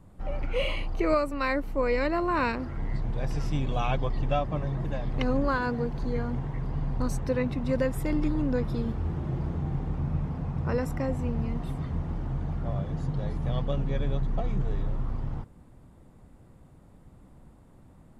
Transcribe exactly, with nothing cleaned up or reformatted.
Que o Osmar foi, olha lá. Se tivesse esse lago aqui, dava pra não ir direto. É um lago aqui, ó. Nossa, durante o dia deve ser lindo aqui. Olha as casinhas. Ó, esse daí tem uma bandeira de outro país aí, ó.